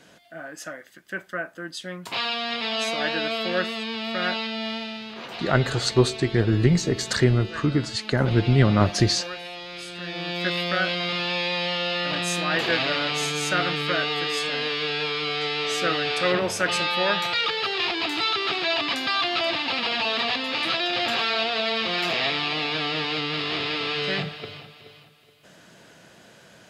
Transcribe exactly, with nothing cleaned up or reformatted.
uh, sorry, fifth fret, third string, slide to the fourth fret. Die angriffslustige Linksextreme prügelt sich gerne mit Neonazis. String, fifth fret, and then slide to the seventh fret, fifth string. So in total, section four.